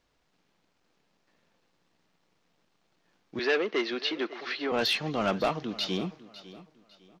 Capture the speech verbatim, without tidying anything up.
Vous avez des outils de configuration dans la barre d'outils.